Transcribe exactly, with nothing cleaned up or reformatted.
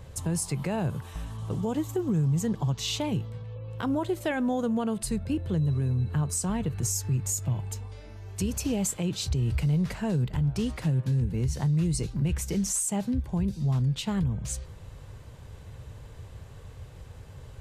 It's supposed to go. But what if the room is an odd shape? And what if there are more than one or two people in the room outside of the sweet spot? D T S H D can encode and decode movies and music mixed in seven point one channels.